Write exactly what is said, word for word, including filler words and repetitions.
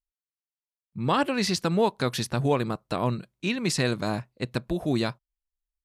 Mahdollisista muokkauksista huolimatta on ilmiselvää, että puhuja